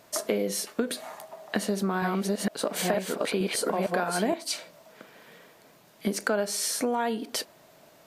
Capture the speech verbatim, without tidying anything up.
This is, oops, this is my arms, this sort of favourite piece of garnet. It's got a slight